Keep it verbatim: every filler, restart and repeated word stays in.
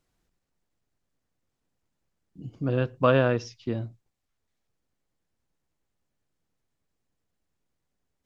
Evet, bayağı eski yani.